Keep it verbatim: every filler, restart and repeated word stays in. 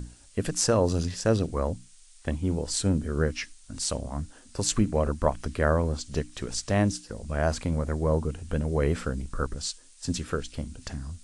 If it sells as he says it will, then he will soon be rich, and so on, till Sweetwater brought the garrulous Dick to a standstill by asking whether Wellgood had been away for any purpose since he first came to town.